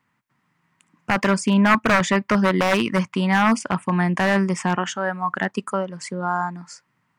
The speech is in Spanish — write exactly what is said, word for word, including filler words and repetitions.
Patrocinó proyectos de ley destinados a fomentar el desarrollo democrático de los ciudadanos.